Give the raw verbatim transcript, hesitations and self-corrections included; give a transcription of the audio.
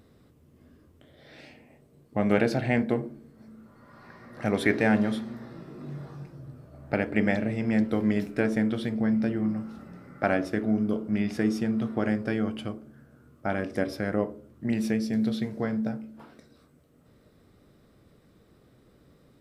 Cuando eres sargento, a los siete años, para el primer regimiento mil trescientos cincuenta y uno, para el segundo mil seiscientos cuarenta y ocho, para el tercero mil seiscientos cincuenta,